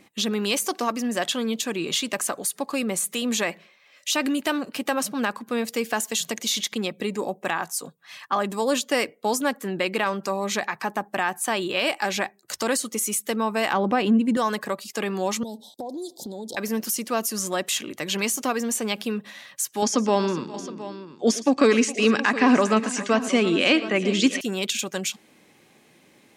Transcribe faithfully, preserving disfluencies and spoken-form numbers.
Že my miesto toho, aby sme začali niečo riešiť, tak sa uspokojíme s tým, že však my tam, keď tam aspoň nakupujeme v tej fast fashion, tak tie šičky neprídu o prácu. Ale je dôležité poznať ten background toho, že aká tá práca je a že ktoré sú tie systémové alebo aj individuálne kroky, ktoré môžeme podniknúť, aby sme tú situáciu zlepšili. Takže miesto toho, aby sme sa nejakým spôsobom, spôsobom uspokojili s tým, aká hrozná tá situácia je, tak je vždycky niečo, čo ten človek